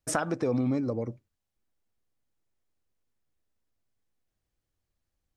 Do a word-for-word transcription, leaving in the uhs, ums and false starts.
ساعات بتبقى مملة برضه.